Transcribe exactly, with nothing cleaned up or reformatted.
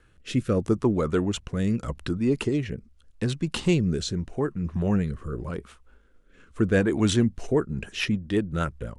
She felt that the weather was playing up to the occasion, as became this important morning of her life. For that it was important she did not doubt.